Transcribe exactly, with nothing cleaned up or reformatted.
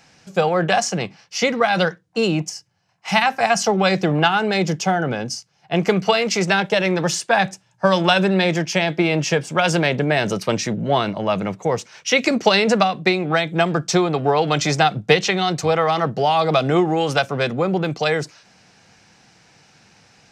fulfill her destiny. She'd rather eat, half-ass her way through non-major tournaments, and complain she's not getting the respect her eleven major championships resume demands. That's when she won eleven, of course. She complains about being ranked number two in the world when she's not bitching on Twitter or on her blog about new rules that forbid Wimbledon players